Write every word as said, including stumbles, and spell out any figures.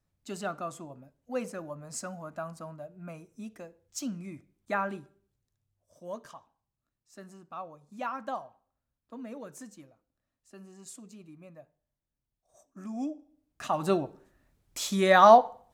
就是要告诉我们，为着我们生活当中的每一个境遇、压力、火烤，甚至把我压到都没我自己了，甚至是数据里面的炉烤着我，条